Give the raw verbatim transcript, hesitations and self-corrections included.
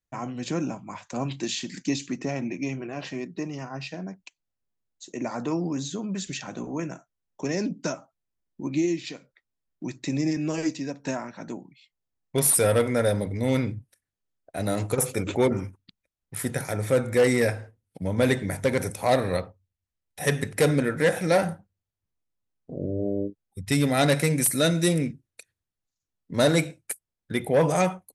يا عم جولة، ما احترمتش الجيش بتاعي اللي جه من اخر الدنيا عشانك. العدو الزومبيس مش عدونا، كن انت وجيشك والتنين النايتي ده بتاعك عدوي. بص يا راجنر يا مجنون، انا انقذت الكل وفي تحالفات جاية وممالك محتاجة تتحرك. تحب تكمل الرحلة و- وتيجي معانا كينجز لاندنج؟ ملك ليك وضعك